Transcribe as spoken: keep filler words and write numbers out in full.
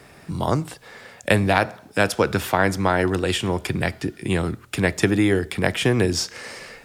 month. And that that's what defines my relational connect, you know, connectivity or connection is